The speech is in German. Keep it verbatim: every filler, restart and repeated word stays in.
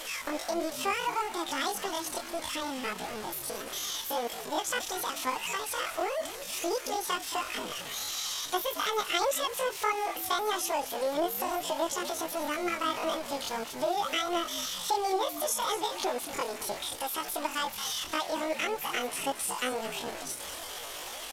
und in die Förderung der gleichberechtigten Teilhabe investieren, sind wirtschaftlich erfolgreicher und friedlicher für alle. Das ist eine Einschätzung von Svenja Schulze, die Ministerin für wirtschaftliche Zusammenarbeit und Entwicklung, will eine feministische Entwicklungspolitik. Das hat sie bereits bei ihrem Amtsantritt angekündigt.